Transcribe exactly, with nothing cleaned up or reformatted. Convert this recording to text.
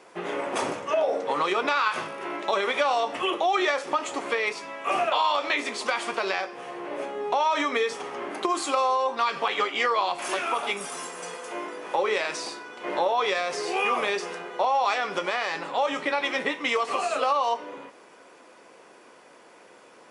Oh, no, you're not. Oh, here we go. Oh, yes, punch to face. Oh, amazing smash with the left. Oh, you missed. Too slow. Now I bite your ear off like fucking... Oh, yes. Oh, yes. You missed. Oh, I am the man. Oh, you cannot even hit me. You are so slow.